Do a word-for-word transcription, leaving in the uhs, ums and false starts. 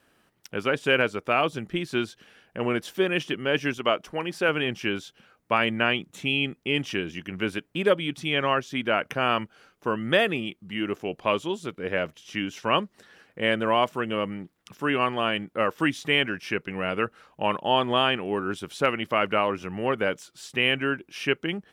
As I said, has a thousand pieces, and when it's finished, it measures about twenty-seven inches by nineteen inches. You can visit E W T N R C dot com for many beautiful puzzles that they have to choose from, and they're offering um, free online, or free standard shipping rather, on online orders of seventy-five dollars or more. That's standard shipping.